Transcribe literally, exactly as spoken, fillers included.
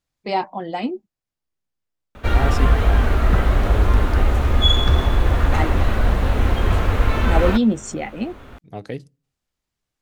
vea online. Ah, sí. Vale. La voy a iniciar, ¿eh? Ok.